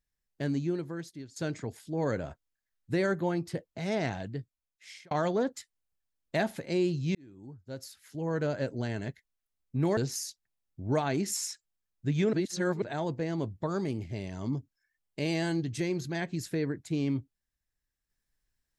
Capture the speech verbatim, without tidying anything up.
and the University of Central Florida. They are going to add Charlotte, F A U, that's Florida Atlantic, Norris, Rice, the University of Alabama, Birmingham, and James Mackey's favorite team,